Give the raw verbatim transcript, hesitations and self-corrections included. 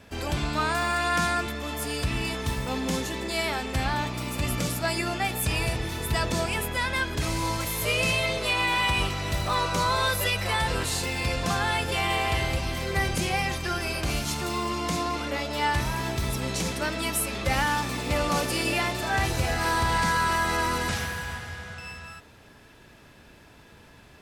Туман в пути, поможет мне она звезду свою найти. С тобой я становлюсь сильней, о, музыка души моей. Надежду и мечту храня, звучит во мне всегда мелодия твоя.